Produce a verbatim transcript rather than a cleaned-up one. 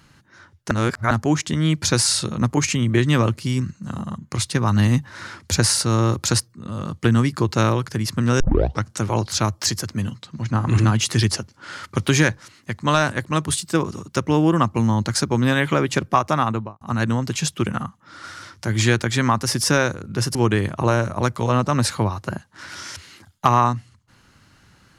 Ten napouštění přes napouštění běžně velký prostě vany přes, přes plynový kotel, který jsme měli, tak trvalo třeba třicet minut, možná, mm. možná i čtyřicet. Protože jakmile, jakmile pustíte teplou vodu naplno, tak se poměrně rychle vyčerpá ta nádoba a najednou vám teče studena. Takže, takže máte sice deset vody, ale, ale kolena tam neschováte. A